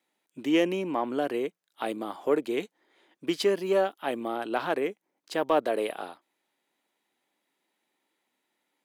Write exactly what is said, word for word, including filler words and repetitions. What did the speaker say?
ᱫᱮᱭᱟᱱᱤ ᱢᱟᱢᱞᱟ ᱨᱮ ᱟᱭᱢᱟ ᱦᱚᱲᱜᱮ ᱵᱤᱪᱟᱹᱨ ᱨᱮᱭᱟᱜ ᱟᱭᱢᱟ ᱞᱟᱦᱟᱨᱮ ᱪᱟᱵᱟ ᱫᱟᱲᱮᱭᱟᱜᱼᱟ ᱾